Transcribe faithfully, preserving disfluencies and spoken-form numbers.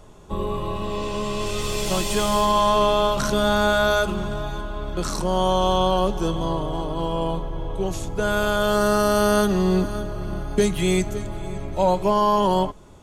تا که آخر به خادما گفتن بگید آقا